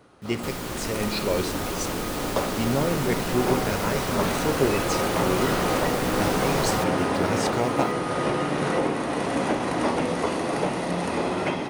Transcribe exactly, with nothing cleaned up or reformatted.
defekte Zellen schleusen lassen. Die neuen Vektoren erreichen die Photorezeptoren, nachdem sie die Glaskörper